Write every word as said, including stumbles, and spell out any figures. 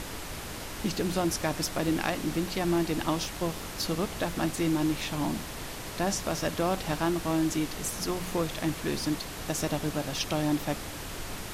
Nicht umsonst gab es bei den alten Windjammern den Ausspruch, zurück darf man Seemann nicht schauen. Das, was er dort heranrollen sieht, ist so furchteinflößend, dass er darüber das Steuern vergisst.